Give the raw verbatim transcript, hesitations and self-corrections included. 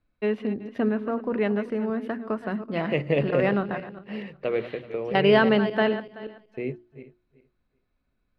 Eh, Se, se me fue ocurriendo así como esas cosas. Ya, lo voy a anotar. Está perfecto, muy Claridad bien. mental. Sí, sí.